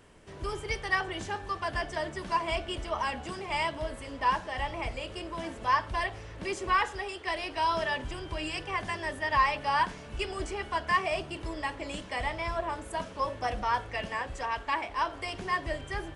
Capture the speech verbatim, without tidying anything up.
दूसरी तरफ ऋषभ को पता चल चुका है कि जो अर्जुन है वो जिंदा करण है, लेकिन वो इस बात पर विश्वास नहीं करेगा और अर्जुन को ये कहता नजर आएगा कि मुझे पता है कि तू नकली करण है और हम सबको बर्बाद करना चाहता है। अब देखना दिलचस्प